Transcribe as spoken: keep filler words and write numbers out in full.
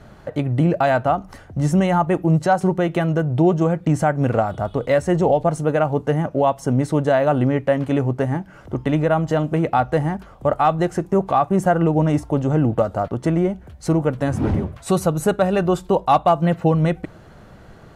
एक डील आया था जिसमें यहाँ पे उनचास रुपए के अंदर दो जो है टी शर्ट मिल रहा था। तो ऐसे जो ऑफर्स वगैरह होते हैं वो आपसे मिस हो जाएगा, लिमिटेड टाइम के लिए होते हैं। तो टेलीग्राम चैनल पे ही आते हैं और आप देख सकते हो काफ़ी सारे लोगों ने इसको जो है लूटा था। तो चलिए शुरू करते हैं इस वीडियो। सो सबसे पहले दोस्तों आप अपने फ़ोन में